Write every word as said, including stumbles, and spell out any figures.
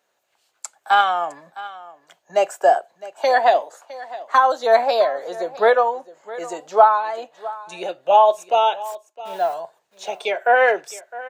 Um, next up, hair health. How's your hair? Is it brittle? Is it dry? Do you have bald spots? You know, check your herbs.